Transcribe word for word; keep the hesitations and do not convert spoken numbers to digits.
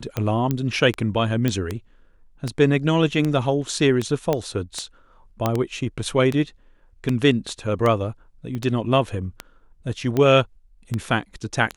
alarmed and shaken by her misery, has been acknowledging the whole series of falsehoods by which she persuaded, convinced her brother that you did not love him, that you were, in fact, attached